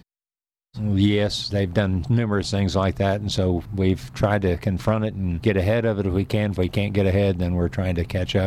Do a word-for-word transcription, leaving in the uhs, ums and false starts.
Yes, they've done numerous things like that, and so we've tried to confront it and get ahead of it if we can. If we can't get ahead, then we're trying to catch up.